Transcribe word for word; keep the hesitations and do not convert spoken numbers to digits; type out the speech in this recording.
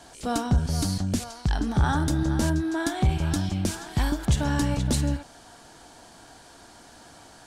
Boss, I'm on my